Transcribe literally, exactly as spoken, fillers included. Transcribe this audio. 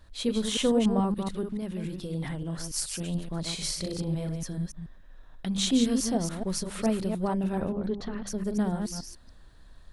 She was sure Margaret would never regain her lost strength once she stayed in Milton, and she herself was afraid of one of her old attacks of the nerves.